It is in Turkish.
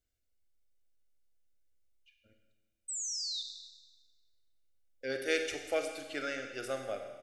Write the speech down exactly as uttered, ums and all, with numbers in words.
Evet evet, çok fazla Türkiye'den yazan var.